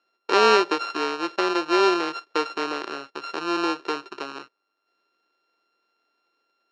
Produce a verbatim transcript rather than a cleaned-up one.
Earlier this year, we found a really nice place near my office and we moved in together.